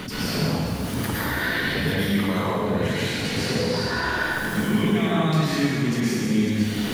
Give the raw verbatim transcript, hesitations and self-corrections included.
Thank you, Carl. Moving on to